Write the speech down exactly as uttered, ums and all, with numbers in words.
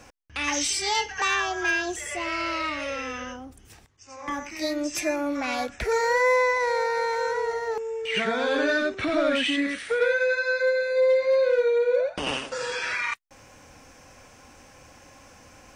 I sit by myself, talking to my poo. Try to push it through.